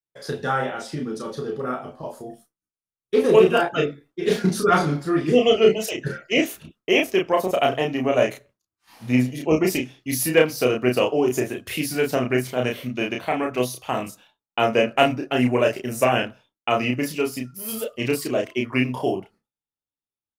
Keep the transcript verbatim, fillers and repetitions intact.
to die as humans until they put out a potful. If they well, did that like, in two thousand three, no, no, no. Listen, if if they brought us an ending where like these, well, basically you see them celebrate, or oh, it's a pieces of celebration, and then the, the camera just pans, and then and and you were like in Zion, and you basically just see you just see like a green code.